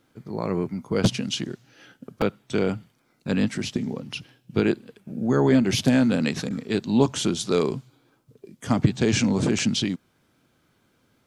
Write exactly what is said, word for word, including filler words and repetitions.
a lot of open questions here, but uh, and interesting ones. But it, where we understand anything, it looks as though computational efficiency